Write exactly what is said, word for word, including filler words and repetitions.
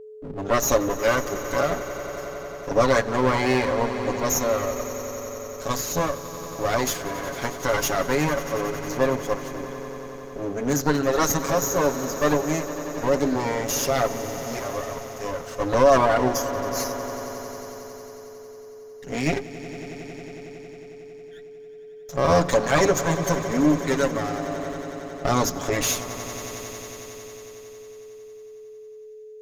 مدرسة اللغات وبتاع، وبدأ إن هو إيه، هو مدرسة خاصة وعايش في حتة شعبية، فبالنسبة له مخالفين. وبالنسبة للمدرسة الخاصة هو بالنسبة له إيه، الراجل الشعب فيها بقى وبتاع، فاللي هو معروف خلاص. إيه؟ آه كان عايله في انترفيو كده مع أنس بخيش.